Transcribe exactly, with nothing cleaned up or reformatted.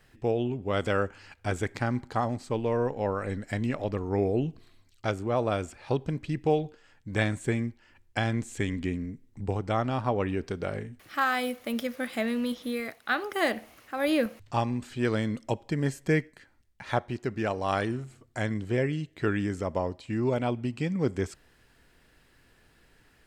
whether as a camp counselor or in any other role, as well as helping people, dancing, and singing. Bohdana, how are you today? Hi, thank you for having me here. I'm good. How are you? I'm feeling optimistic, happy to be alive, and very curious about you. And I'll begin with this.